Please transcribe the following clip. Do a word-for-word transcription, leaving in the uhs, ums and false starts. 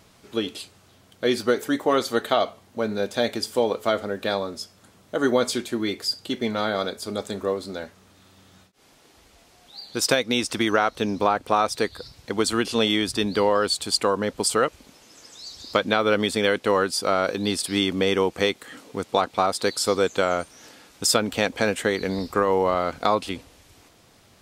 bleach. I use about three quarters of a cup when the tank is full at five hundred gallons, every once or two weeks, keeping an eye on it so nothing grows in there. This tank needs to be wrapped in black plastic. It was originally used indoors to store maple syrup, but now that I'm using it outdoors, uh, it needs to be made opaque with black plastic so that uh, the sun can't penetrate and grow uh, algae.